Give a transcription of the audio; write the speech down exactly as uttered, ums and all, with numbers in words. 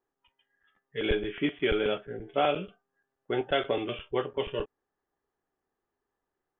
El edificio de la central cuenta con dos cuerpos orbitales.